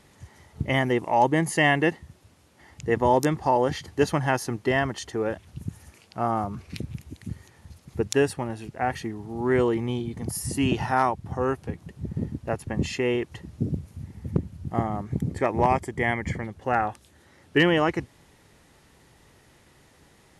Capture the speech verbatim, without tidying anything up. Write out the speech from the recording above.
and they've all been sanded. They've all been polished. This one has some damage to it, um, but this one is actually really neat. You can see how perfect that's been shaped. Um, it's got lots of damage from the plow. But anyway, like a